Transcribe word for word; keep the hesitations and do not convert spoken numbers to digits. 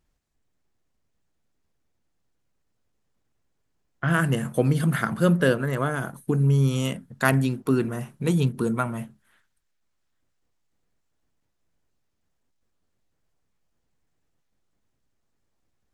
อ่าเนี่ยผมมีคำถามเพิ่มเติมนะเนี่ยว่าคุณมีการยิงปืนไหมได้ยิงปืนบ้างไหม